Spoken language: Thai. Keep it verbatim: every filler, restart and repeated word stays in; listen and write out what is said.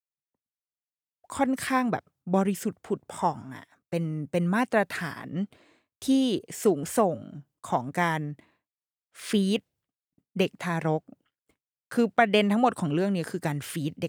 ค่อนข้างแบบบริสุทธิ์ผุดผ่องอะเป็นเป็นมาตรฐานที่สูงส่งของการฟีดเด็กทารกคือประเด็นทั้งหมดของเรื่องนี้คือการฟีดเ